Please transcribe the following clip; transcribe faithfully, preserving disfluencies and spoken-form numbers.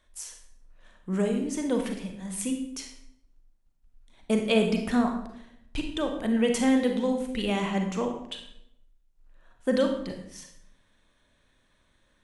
rose and offered him a seat. An aide-de-camp picked up and returned a glove Pierre had dropped. The doctors